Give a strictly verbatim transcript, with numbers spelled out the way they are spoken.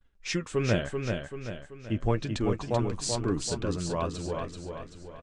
Shoot from there. Shoot from there. He pointed to a clump of spruce a dozen rods away.